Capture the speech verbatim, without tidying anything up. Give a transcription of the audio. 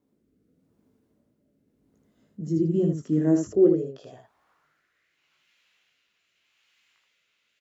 Деревенские раскольники.